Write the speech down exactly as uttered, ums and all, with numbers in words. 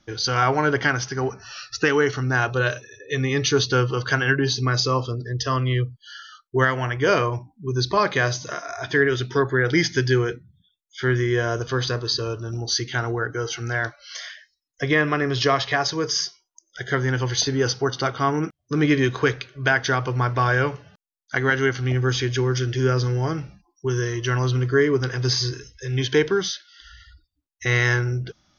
So I wanted to kind of stick away, stay away from that, but in the interest of, of kind of introducing myself and, and telling you where I want to go with this podcast, I figured it was appropriate at least to do it for the uh, the first episode, and then we'll see kind of where it goes from there. Again, my name is Josh Kasowitz. I cover the N F L for C B S Sports dot com. Let me give you a quick backdrop of my bio. I graduated from the University of Georgia in two thousand one with a journalism degree with an emphasis in newspapers. And